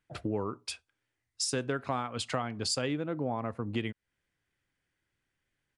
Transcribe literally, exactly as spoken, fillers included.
worked said their client was trying to save an iguana from getting